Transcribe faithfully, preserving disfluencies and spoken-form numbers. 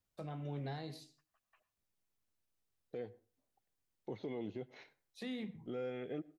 Suena muy nice. Sí, por eso lo eligió. Sí, La- el,